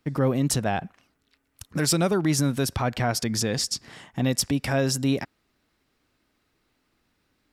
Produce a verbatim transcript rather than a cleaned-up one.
grow into that. There's another reason that this podcast exists, and it's because the